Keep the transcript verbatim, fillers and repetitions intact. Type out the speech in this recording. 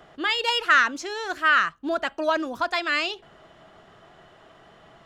ไม่ได้ถามชื่อค่ะมัวแต่กลัวหนูเข้าใจไหม